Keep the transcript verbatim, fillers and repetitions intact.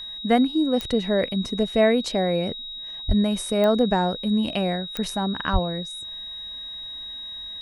Then he lifted her into the fairy chariot, and they sailed about in the air for some hours.